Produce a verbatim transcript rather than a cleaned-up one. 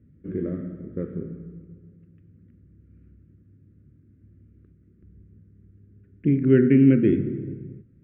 TIG वेल्डिंगमध्ये